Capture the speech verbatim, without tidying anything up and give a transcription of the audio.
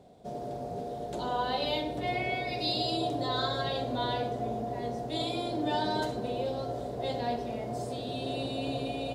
I am thirty-nine, my dream has been revealed, and I can't see